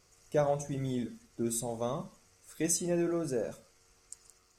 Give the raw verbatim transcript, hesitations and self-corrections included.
quarante-huit mille deux cent vingt Fraissinet-de-Lozère